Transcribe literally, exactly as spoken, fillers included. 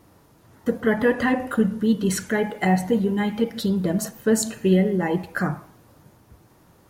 The prototype could be described as the United Kingdom's first real light car.